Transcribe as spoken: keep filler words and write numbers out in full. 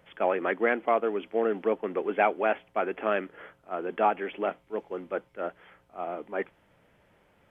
Scully. My grandfather was born in Brooklyn but was out west by the time uh, the Dodgers left Brooklyn. But uh, uh, my